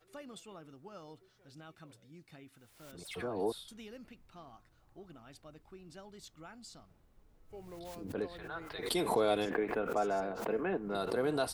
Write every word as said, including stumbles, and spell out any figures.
famous all over the world, has now come to the U K for the first time, to the Olympic Park, organised by the Queen's eldest grandson. Impresionante. ¿Quién juega en el Crystal Palace? Tremenda, tremenda